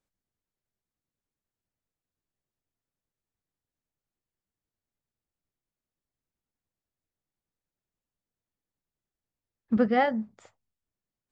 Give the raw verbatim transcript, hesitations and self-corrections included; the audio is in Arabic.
بجد.